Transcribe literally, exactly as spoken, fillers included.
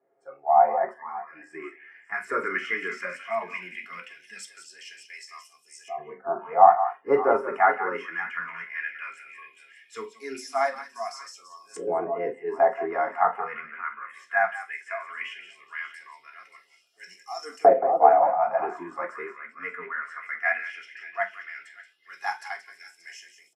and y, x, y, and z. And so the machine just says, oh, we need to go to this position based off the position we currently are. It does the calculation internally, and it does the moves. So inside the processor on this one, it is actually uh, calculating the number of steps, the accelerations, the ramps, and all that other one. Where the other type of file uh, that is used, like say, like MakeAware and stuff like that, is just direct commands, where that type of information